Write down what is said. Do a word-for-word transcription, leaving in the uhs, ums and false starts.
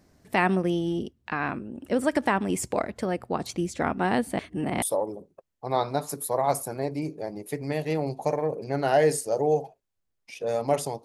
family, um, it was like a family sport to like watch these dramas. And then بص اقول لك، انا عن نفسي بصراحه السنه دي يعني في دماغي ومقرر ان انا عايز اروح ش- مرسى مطروح.